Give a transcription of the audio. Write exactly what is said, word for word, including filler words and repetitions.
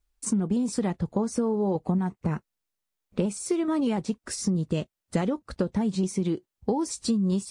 スのビンスらと抗争を行った。レッスルマニアシックスにて、ザ・ロックと対峙するオースチンに